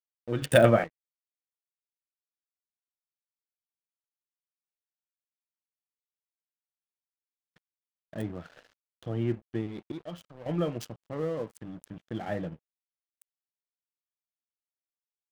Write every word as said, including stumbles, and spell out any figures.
قُلت أبعد. أيوه. طيب إيه أشهر عملة مشفّرة في ال في ال في العالم؟